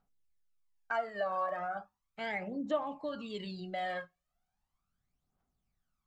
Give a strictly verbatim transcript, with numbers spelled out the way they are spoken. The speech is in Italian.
Allora, è un gioco di rime.